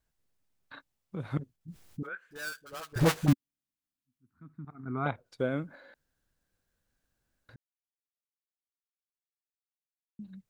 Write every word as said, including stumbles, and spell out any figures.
بس يعني الواحد بيحس إن بتخفف عن الواحد، فاهم؟